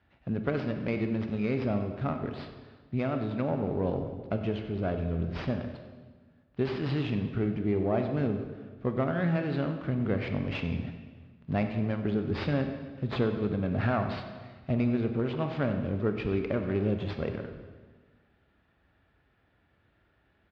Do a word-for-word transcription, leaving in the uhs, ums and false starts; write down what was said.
and the President made him his liaison with Congress beyond his normal role of just presiding over the Senate. This decision proved to be a wise move, for Garner had his own congressional machine. Nineteen members of the Senate had served with him in the House, and he was a personal friend of virtually every legislator.